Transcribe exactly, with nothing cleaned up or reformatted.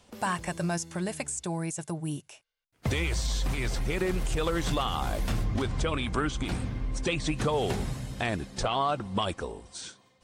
Back at the most prolific stories of the week. This is Hidden Killers Live with Tony Bruschi, Stacey Cole, and Todd Michaels.